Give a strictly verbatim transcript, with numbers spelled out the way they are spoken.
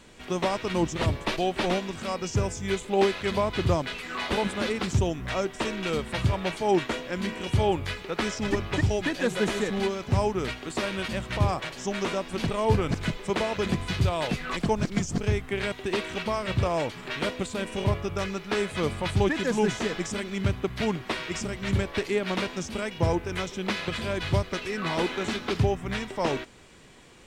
De waternoodsramp, boven honderd graden Celsius vloog ik in waterdamp. Props naar Edison, uitvinden van grammofoon en microfoon. Dat is hoe het begon en dat is hoe we het houden. We zijn een echtpaar, zonder dat we trouwden. Verbaal ben ik vitaal en kon ik niet spreken, rapte ik gebarentaal. Rappers zijn verrotter dan het leven, van Floortje Bloem. Ik strijk niet met de poen, ik strijk niet met de eer, maar met een strijkbout. En als je niet begrijpt wat dat inhoudt, dan zit er bovenin fout.